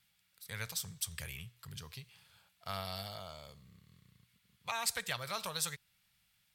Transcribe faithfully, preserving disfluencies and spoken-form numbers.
in realtà sono son carini come giochi. Uh, ma aspettiamo, tra l'altro adesso che